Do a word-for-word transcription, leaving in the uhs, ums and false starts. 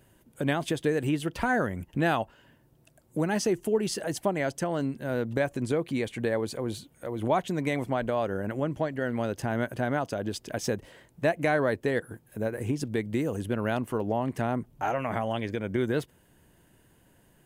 announced yesterday that he's retiring. Now, when I say forty, it's funny. I was telling uh, Beth and Zoki yesterday. I was I was I was watching the game with my daughter, and at one point during one of the time timeouts, I just I said, that guy right there, that he's a big deal. He's been around for a long time. I don't know how long he's going to do this.